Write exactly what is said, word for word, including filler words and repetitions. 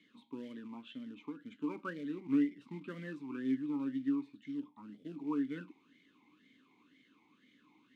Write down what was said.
sport, les machins, les chouettes, mais je pourrais pas y aller. Mais Sneakerness, vous l'avez vu dans la vidéo, c'est toujours un gros gros event.